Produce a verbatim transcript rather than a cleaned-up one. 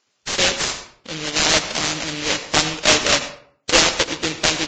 in your life and in your fund over the hours that you've been funded